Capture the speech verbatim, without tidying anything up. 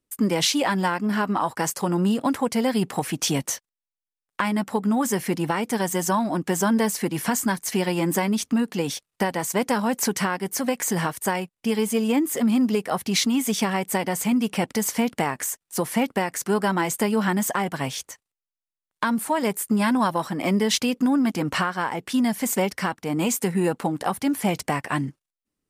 der Skianlagen haben auch Gastronomie und Hotellerie profitiert. Eine Prognose für die weitere Saison und besonders für die Fastnachtsferien sei nicht möglich, da das Wetter heutzutage zu wechselhaft sei. Die Resilienz im Hinblick auf die Schneesicherheit sei das Handicap des Feldbergs, so Feldbergs Bürgermeister Johannes Albrecht. Am vorletzten Januarwochenende steht nun mit dem Para-Alpine F I S Weltcup der nächste Höhepunkt auf dem Feldberg an.